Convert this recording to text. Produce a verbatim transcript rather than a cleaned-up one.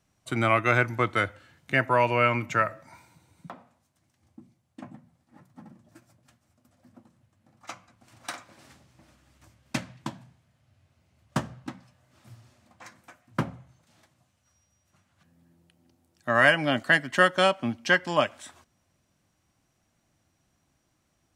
And then I'll go ahead and put the camper all the way on the truck. All right, I'm going to crank the truck up and check the lights.